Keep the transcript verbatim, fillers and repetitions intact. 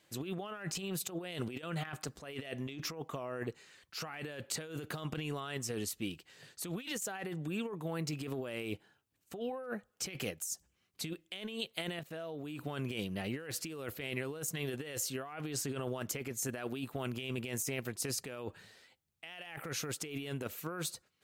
We want our teams to win. We don't have to play that neutral card, try to toe the company line, so to speak. So we decided we were going to give away four tickets to any N F L Week One game. Now, you're a Steeler fan. You're listening to this. You're obviously going to want tickets to that Week One game against San Francisco at Acrisure Stadium, the first